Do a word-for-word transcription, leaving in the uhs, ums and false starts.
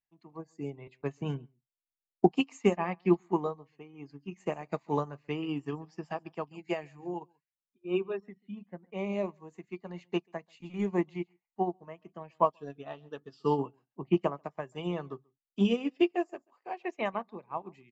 Muito você, né, tipo assim, o que que será que o fulano fez? O que que será que a fulana fez? Ou você sabe que alguém viajou, e aí você fica é, você fica na expectativa de: "Pô, como é que estão as fotos da viagem da pessoa? O que que ela tá fazendo?". E aí fica essa porque eu acho assim, é natural de